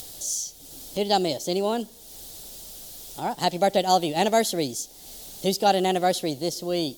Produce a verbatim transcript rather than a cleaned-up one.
Who did I miss? Anyone? All right. Happy birthday to all of you. Anniversaries. Who's got an anniversary this week?